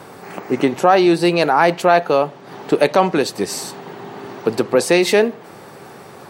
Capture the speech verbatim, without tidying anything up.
You can try using an eye tracker to accomplish this. But the precision